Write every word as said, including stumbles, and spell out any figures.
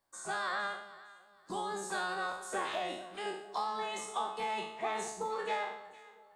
Kun sanot sä ei, nyt olis okei, okay, Hesburger.